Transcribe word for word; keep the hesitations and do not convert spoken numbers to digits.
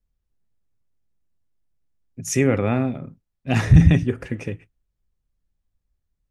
Sí, ¿verdad? Yo creo que